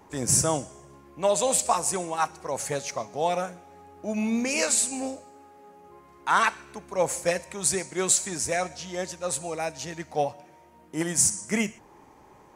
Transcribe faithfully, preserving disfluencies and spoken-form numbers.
Atenção, nós vamos fazer um ato profético agora, o mesmo ato profético que os hebreus fizeram diante das muralhas de Jericó. Eles gritam.